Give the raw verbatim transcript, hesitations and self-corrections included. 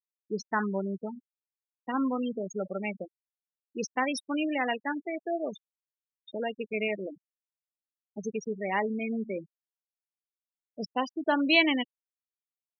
Y es tan bonito, tan bonito, os lo prometo. Y está disponible al alcance de todos, solo hay que quererlo. Así que si realmente estás tú también en el